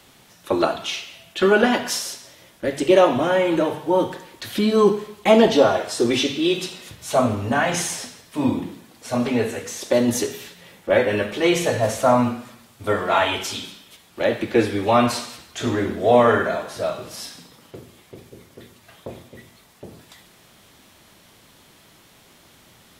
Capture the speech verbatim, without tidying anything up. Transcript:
For lunch, to relax, right? To get our mind off work, to feel energized. So we should eat some nice food, something that's expensive, right? And a place that has some variety, right? Because we want to reward ourselves.